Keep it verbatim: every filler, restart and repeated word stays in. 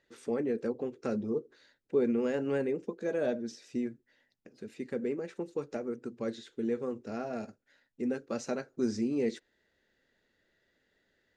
fone, até o computador, pô, não é, não é nem um pouco agradável esse fio. Tu fica bem mais confortável, tu pode, tipo, levantar, ir na, passar na cozinha, tipo,